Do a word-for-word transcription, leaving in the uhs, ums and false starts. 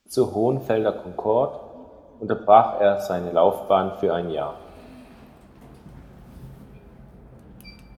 Zur Hohenfelder Concorde unterbrach er seine Laufbahn für ein Jahr.